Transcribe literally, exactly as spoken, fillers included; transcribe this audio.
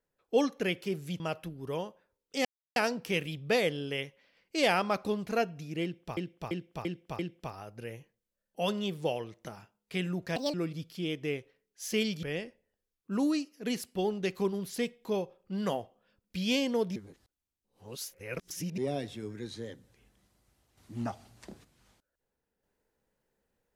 oltre che maturo, è anche ribelle e ama contraddire il, pa- il, pa- il, pa- il, pa- il padre. Ogni volta che Lucagnolo gli chiede se gli è, lui risponde con un secco no, pieno di ostersi. Piace, per esempio? No.